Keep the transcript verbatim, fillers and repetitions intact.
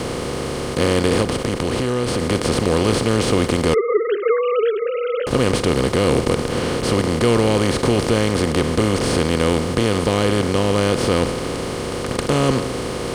and it helps people hear us and gets us more listeners so we can go. I mean, I'm still going to go, but so we can go to all these cool things and get booths and, you know, be invited and all that. So, um,